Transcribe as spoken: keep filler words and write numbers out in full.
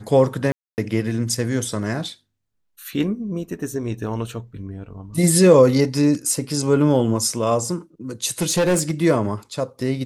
Korku demeyeyim de gerilim seviyorsan eğer. Film miydi dizi miydi onu çok bilmiyorum ama. Dizi o, yedi sekiz bölüm olması lazım. Çıtır çerez gidiyor ama çat diye